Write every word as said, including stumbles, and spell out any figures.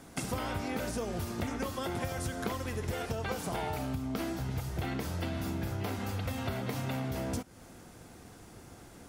Five years old, you know my parents are gonna be the death of us all.